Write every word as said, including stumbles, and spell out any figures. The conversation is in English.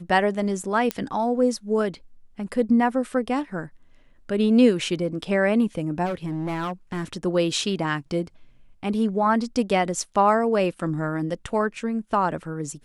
better than his life and always would, and could never forget her. But he knew she didn't care anything about him now after the way she'd acted, and he wanted to get as far away from her and the torturing thought of her as he